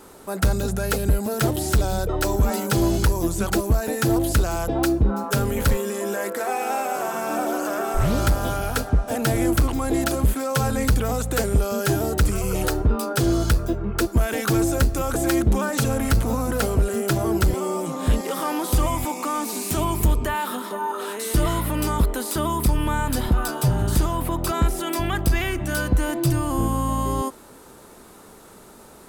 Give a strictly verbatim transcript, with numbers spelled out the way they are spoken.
Want anders dan je nummer op slaat. Oh, why you won't go? Zeg me waar dit op slaat. Got me feeling like ah. En nee, je vroeg me niet te veel, alleen trust en loyalty. Maar ik was een toxic boy, sorry, pure blame on me. Je gaf me zoveel kansen, zoveel dagen. Zoveel nachten, zoveel maanden. Zoveel kansen om het beter te doen.